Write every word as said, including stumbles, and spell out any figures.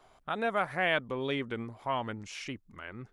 I never had believed in harming sheepmen.